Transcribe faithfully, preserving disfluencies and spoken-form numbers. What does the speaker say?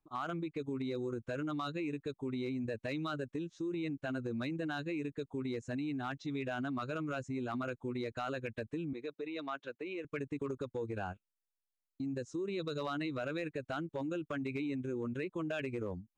ஆரம்பிக்கக்கூடிய ஒரு தருணமாக இருக்கக்கூடிய இந்த தை மாதத்தில் சூரியன் தனது மைந்தனாக இருக்கக்கூடிய சனியின் ஆட்சி வீடான மகரம் ராசியில் அமரக்கூடிய காலகட்டத்தில் மிகப்பெரிய மாற்றத்தை ஏற்படுத்தி கொடுக்கப் போகிறார். இந்த சூரிய பகவானை வரவேற்கத்தான் பொங்கல் பண்டிகை என்று ஒன்றை கொண்டாடுகிறோம்.